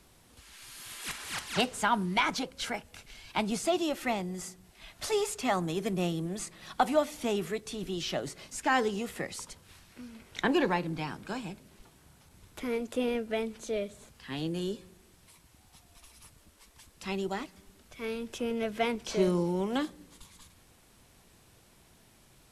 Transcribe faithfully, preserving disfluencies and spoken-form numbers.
It's a magic trick. And you say to your friends, please tell me the names of your favorite T V shows. Skylar, you first. I'm going to write them down. Go ahead. Tiny Adventures. Tiny. Tiny what? Tiny Toon Adventures. Toon.